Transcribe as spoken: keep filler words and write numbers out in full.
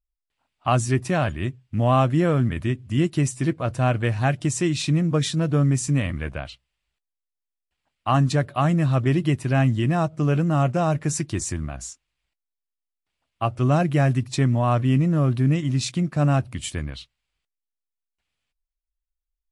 Hazreti Ali, Muaviye ölmedi diye kestirip atar ve herkese işinin başına dönmesini emreder. Ancak aynı haberi getiren yeni atlıların ardı arkası kesilmez. Atlılar geldikçe Muaviye'nin öldüğüne ilişkin kanaat güçlenir.